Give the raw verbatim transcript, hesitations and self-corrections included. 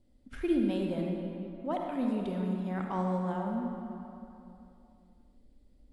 Pretty maiden, what are you doing here all alone?